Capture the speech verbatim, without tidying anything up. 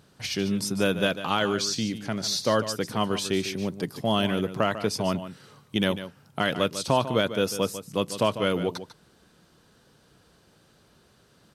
questions that, that I receive kind of starts the conversation with the client or the practice on, you know, all right, let's talk about this. Let's let's talk about what